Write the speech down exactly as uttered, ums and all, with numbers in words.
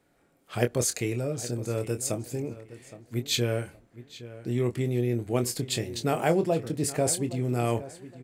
hyperscalers, and uh, that's something which uh, the European Union wants to change. Now, I would like to discuss with you now